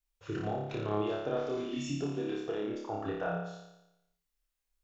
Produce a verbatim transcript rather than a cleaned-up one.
Afirmó que no había trato ilícito de los premios completados.